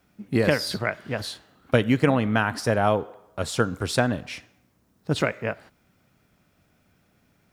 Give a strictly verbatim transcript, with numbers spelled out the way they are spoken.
Yes. Character credit, yes. But you can only max that out a certain percentage. That's right, yeah.